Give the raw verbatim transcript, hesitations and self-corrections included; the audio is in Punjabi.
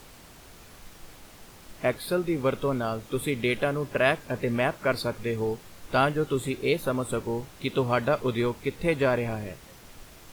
ਐਕਸਲ ਦੀ ਵਰਤੋਂ ਨਾਲ ਤੁਸੀਂ ਡੇਟਾ ਨੂੰ ਟਰੈਕ ਅਤੇ ਮੈਪ ਕਰ ਸਕਦੇ ਹੋ ਤਾਂ ਜੋ ਤੁਸੀਂ ਇਹ ਸਮਝ ਸਕੋ ਕਿ ਤੁਹਾਡਾ ਉਦਯੋਗ ਕਿੱਥੇ ਜਾ ਰਿਹਾ ਹੈ।